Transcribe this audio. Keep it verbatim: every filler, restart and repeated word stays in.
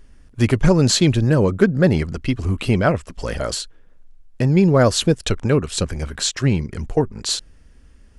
The Capellans seemed to know a good many of the people who came out of the playhouse, and meanwhile Smith took note of something of extreme importance.